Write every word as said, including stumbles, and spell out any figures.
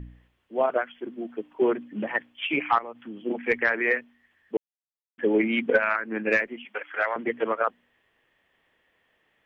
وا باشتر بوو کە کورد لە هەرچی حاڵەت و زۆفێکا بێ بۆ تەوەیی بە نوێنەرایەتێکی بەرفراوان بێتە بەغا